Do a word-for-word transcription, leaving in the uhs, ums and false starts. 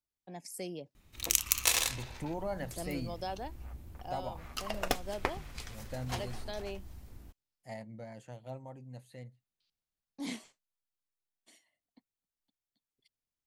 نفسية. دكتورة مهتم نفسية بالموضوع ده؟ اه طبعا. مهتم بالموضوع ده؟ مهتم حضرتك جدا. بتشتغل ايه؟ آم، بقى شغال مريض نفساني.